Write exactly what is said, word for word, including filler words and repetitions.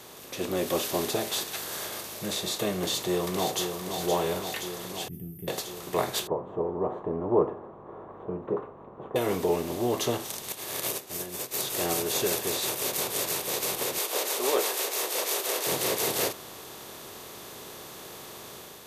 which is made by Spontex. This is stainless steel, not wire, so you don't get black spots or rust in the wood. So we dip the scouring ball in the water and then scour the surface of the wood.